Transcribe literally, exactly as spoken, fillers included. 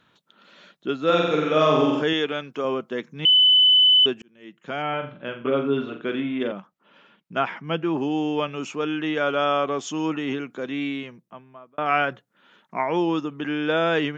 Jazakallahu khairan to our technician, Junaid Khan, and brother Zakaria. Nahmaduhu wa nusalli ala rasulihil kareem. Amma ba'd. A'udhu billahi